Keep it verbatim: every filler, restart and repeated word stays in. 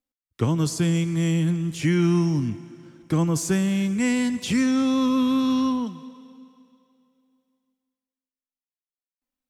Gonna sing in June, gonna sing in June.